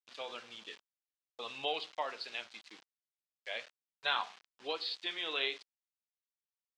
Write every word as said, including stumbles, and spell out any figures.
until they're needed. For the most part, it's an empty tube. Okay. Now, what stimulates